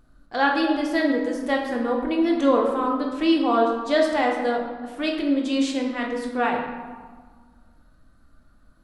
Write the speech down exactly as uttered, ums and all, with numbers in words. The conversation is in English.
Aladdin descended the steps and opening the door found the three halls just as the African magician had described.